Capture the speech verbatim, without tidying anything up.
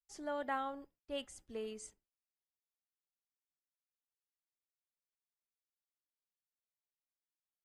slowdown takes place.